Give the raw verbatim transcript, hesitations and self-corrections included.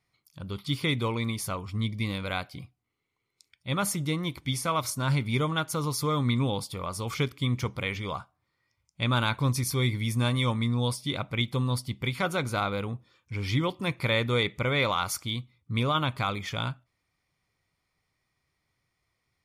a do tichej doliny sa už nikdy nevráti. Emma si denník písala v snahe vyrovnať sa so svojou minulosťou a so všetkým, čo prežila. Emma na konci svojich význaní o minulosti a prítomnosti prichádza k záveru, že životné krédo jej prvej lásky, Milana Kališa,